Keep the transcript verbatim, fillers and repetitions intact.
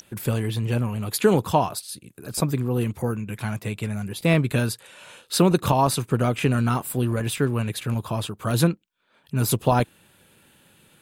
failures in general, you know, external costs. That's something really important to kind of take in and understand, because some of the costs of production are not fully registered when external costs are present. You know, supply